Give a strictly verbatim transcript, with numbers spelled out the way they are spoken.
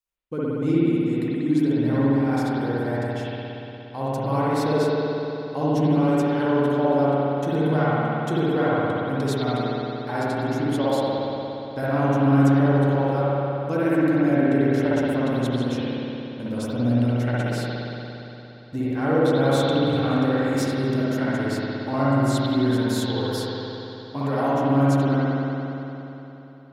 But maybe they could use the narrow pass to their advantage. Al-Tabari says, Al-Junayd's herald called out, "To the ground, to the ground," and dismounted, as did the troops also. Then Al-Junayd's herald called out, "Let every commander dig a trench in front of his position," and thus the men dug trenches. The Arabs now stood behind their hastily dug trenches, armed with spears and swords. Under Al-Junayd's